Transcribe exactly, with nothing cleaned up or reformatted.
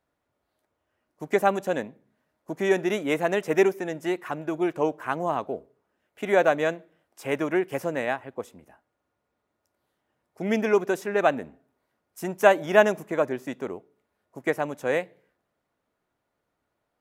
국회 사무처는 국회의원들이 예산을 제대로 쓰는지 감독을 더욱 강화하고 필요하다면 제도를 개선해야 할 것입니다. 국민들로부터 신뢰받는 진짜 일하는 국회가 될 수 있도록 국회 사무처에